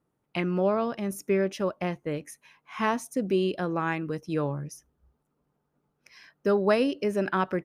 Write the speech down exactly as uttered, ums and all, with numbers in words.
and moral and spiritual ethics has to be aligned with yours. The wait is an opportunity